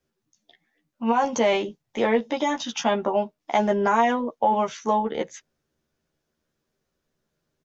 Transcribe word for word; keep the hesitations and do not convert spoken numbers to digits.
One day, the earth began to tremble, and the Nile overflowed its